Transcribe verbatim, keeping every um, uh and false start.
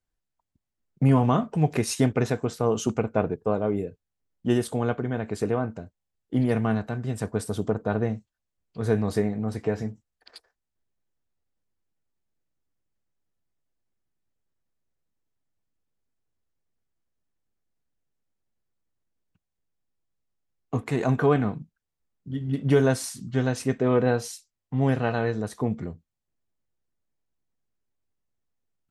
Mi mamá como que siempre se ha acostado súper tarde toda la vida y ella es como la primera que se levanta y mi hermana también se acuesta súper tarde. O sea, no sé, no sé qué hacen. Ok, aunque bueno, yo, yo- yo las, yo las siete horas muy rara vez las cumplo.